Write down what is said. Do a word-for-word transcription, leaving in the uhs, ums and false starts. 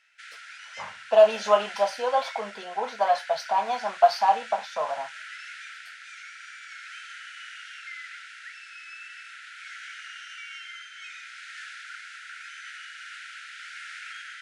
Previsualització dels continguts de les pestanyes en passar-hi per sobre.